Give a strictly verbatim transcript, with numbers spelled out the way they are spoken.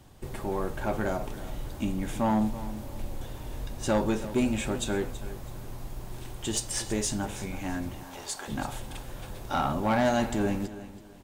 or covered up in your phone. So with being a short sword, just space enough for your hand is good enough. Uh, what I like doing